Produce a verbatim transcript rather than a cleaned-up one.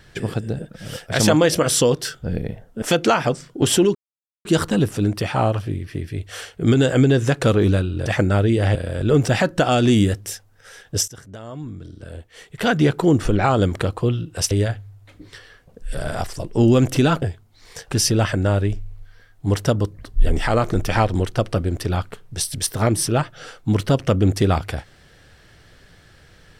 مخدة عشان ما يسمع الصوت. أي. فتلاحظ والسلوك يختلف في الانتحار في في في من من الذكر إلى الحنارية الأنثى، حتى آلية استخدام يكاد يكون في العالم ككل أسلحة أفضل، وامتلاك السلاح الناري مرتبط، يعني حالات الانتحار مرتبطة بامتلاك باستخدام السلاح مرتبطة بامتلاكه.